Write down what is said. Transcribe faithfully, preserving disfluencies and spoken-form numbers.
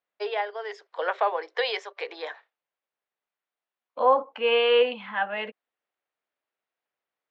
Veía algo de su color favorito y eso quería. Okey, a ver.